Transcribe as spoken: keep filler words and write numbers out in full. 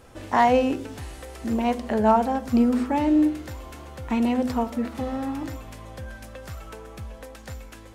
I met a lot of new friends I never talked before.